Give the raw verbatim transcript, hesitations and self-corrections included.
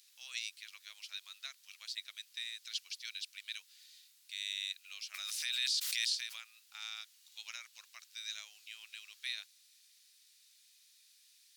hoy, ¿qué es lo que vamos a demandar? Pues básicamente tres cuestiones. Primero, que los aranceles que se van a cobrar por parte de la Unión Europea